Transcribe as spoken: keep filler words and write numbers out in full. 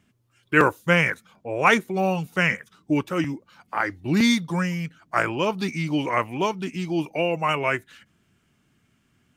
There are fans, lifelong fans, who will tell you, I bleed green. I love the Eagles. I've loved the Eagles all my life.